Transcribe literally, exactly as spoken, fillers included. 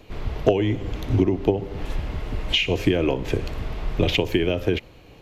Hoy, Grupo Social once. La sociedad es